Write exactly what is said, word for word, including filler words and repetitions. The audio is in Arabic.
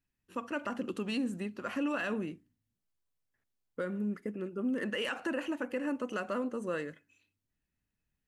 الفقرة بتاعت الأتوبيس دي بتبقى حلوة قوي. فمن كانت من ضمن، انت ايه أكتر رحلة فاكرها انت طلعتها وانت صغير؟